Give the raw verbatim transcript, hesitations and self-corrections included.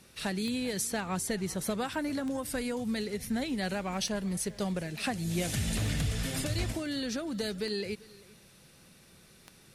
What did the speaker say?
حالي الساعة السادسة صباحا إلى موفى يوم الاثنين الرابع عشر من سبتمبر الحالي. فريق الجودة بال